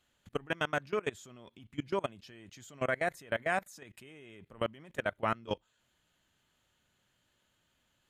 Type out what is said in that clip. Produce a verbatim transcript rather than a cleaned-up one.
Il problema maggiore sono i più giovani, cioè, ci sono ragazzi e ragazze che probabilmente da quando